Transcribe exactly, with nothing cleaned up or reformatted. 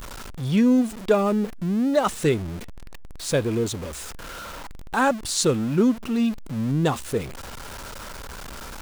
"You've done nothing," said Elizabeth. "Absolutely nothing."